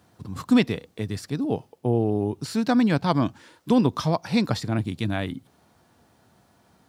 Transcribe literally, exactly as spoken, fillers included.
ことも含めてですけど、するためには多分どんどん変化していかなきゃいけない